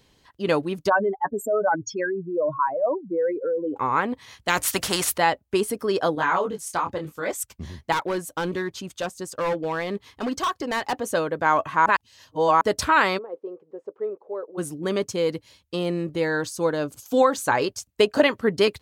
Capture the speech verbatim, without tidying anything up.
You know, we've done an episode on Terry v. Ohio very early on. That's the case that basically allowed stop and frisk. Mm-hmm. That was under Chief Justice Earl Warren. And we talked in that episode about how, well, at the time, I think the Supreme Court was limited in their sort of foresight. They couldn't predict